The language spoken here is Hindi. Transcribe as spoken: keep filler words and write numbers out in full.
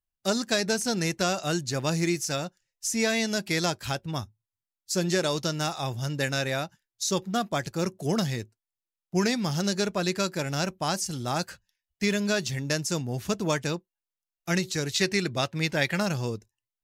अल कायदाचा नेता अल जवाहिरीचा सीआयएनं केला खात्मा. संजय राऊतांना आव्हान देणाऱ्या स्वप्ना पाटकर कोण आहेत? पुणे महानगरपालिका करणार पाच लाख तिरंगा झेंड्यांचं मोफत वाटप आणि चर्चेतील बातमीत ऐकणार आहोत.